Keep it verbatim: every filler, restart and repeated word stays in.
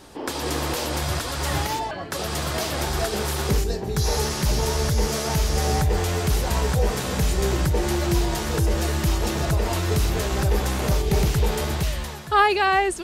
Hi guys,